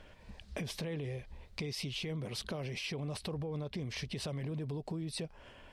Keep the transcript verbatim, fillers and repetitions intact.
Австралія Кейсі Чемберс каже, що вона стурбована тим, що ті самі люди блокуються